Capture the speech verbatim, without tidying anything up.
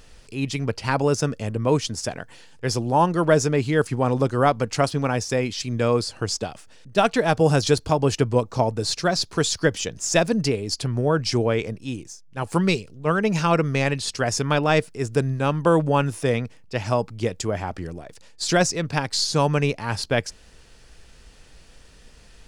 Aging Metabolism and Emotion Center. There's a longer resume here if you want to look her up, but trust me when I say she knows her stuff. Doctor Epple has just published a book called The Stress Prescription, Seven Days to More Joy and Ease. Now, for me, learning how to manage stress in my life is the number one thing to help get to a happier life. Stress impacts so many aspects